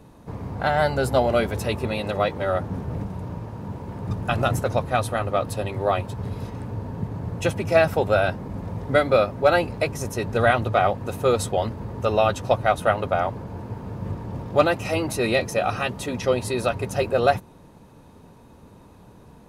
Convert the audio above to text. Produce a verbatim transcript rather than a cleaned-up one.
And there's no one overtaking me in the right mirror. And that's the Clockhouse roundabout turning right. Just be careful there. Remember, when I exited the roundabout, the first one, the large Clockhouse roundabout, when I came to the exit, I had two choices. I could take the left